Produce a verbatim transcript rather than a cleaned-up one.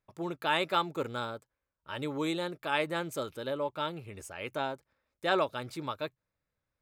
पूण कांय काम करनात आनी वयल्यान कायद्यान चलतल्या लोकांक हिणसायतात त्या लोकांची म्हाका